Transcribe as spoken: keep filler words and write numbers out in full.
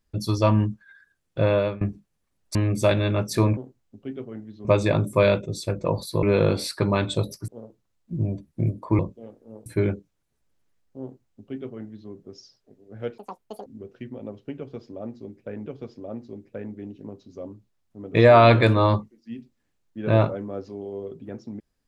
zusammen ähm, seine Nation Bringt aber irgendwie so quasi anfeuert. Das ist halt auch so das Gemeinschaftsgefühl, ja, ein, ein cooles ja, ja. Gefühl. Ja, bringt aber irgendwie so, das hört sich ein bisschen übertrieben an, aber es bringt auch das Land so ein klein, doch das Land so ein klein wenig immer zusammen, wenn man das so Ja, genau. sieht, wie dann auf Ja, einmal so die ganzen